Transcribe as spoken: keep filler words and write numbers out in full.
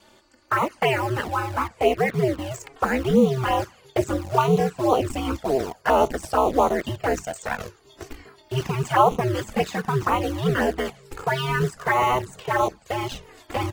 I found that one of my favorite movies, Finding Nemo, is a wonderful example of the saltwater ecosystem. You can tell from this picture from Finding Nemo that clams, crabs, kelp, fish,